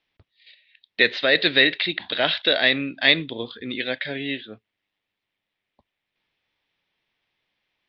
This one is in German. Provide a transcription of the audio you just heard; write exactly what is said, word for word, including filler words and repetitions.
Der Zweite Weltkrieg brachte einen Einbruch in ihrer Karriere.